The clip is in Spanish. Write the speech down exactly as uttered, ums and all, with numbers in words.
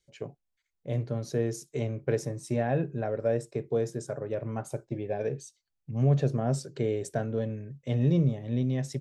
Entonces, en presencial, la verdad es que puedes desarrollar más actividades, muchas más que estando en, en línea. En línea sí